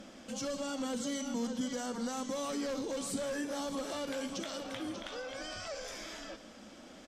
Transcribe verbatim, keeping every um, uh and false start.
جمعم از این بود دیدم لبای حسینم حرکت